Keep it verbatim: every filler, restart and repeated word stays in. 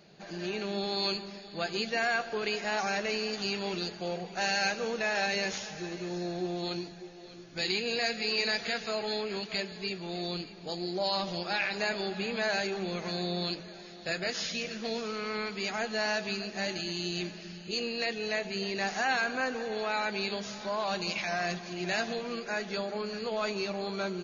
وَإِذَا قُرِئَ عَلَيْهِمُ الْقُرْآنُ لَا يَسْجُدُونَ بَلِ الَّذِينَ كَفَرُوا يُكَذِّبُونَ وَاللَّهُ أَعْلَمُ بِمَا يُوعُونَ فَبَشِّرْهُم بِعَذَابٍ أَلِيمٍ إِلَّا الَّذِينَ آمَنُوا وَعَمِلُوا الصَّالِحَاتِ لَهُمْ أَجْرٌ غَيْرُ مَمْنُونٍ.